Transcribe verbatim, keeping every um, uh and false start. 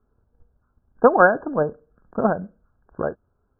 Don't worry, I can wait. Go ahead. It's right.